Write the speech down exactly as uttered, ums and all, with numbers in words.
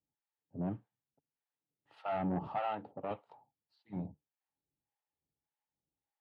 تمام. فمؤخرا اتفرجت صيني.